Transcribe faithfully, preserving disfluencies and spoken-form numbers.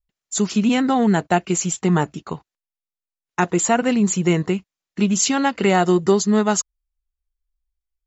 sugiriendo un ataque sistemático. A pesar del incidente, Trivision ha creado dos nuevas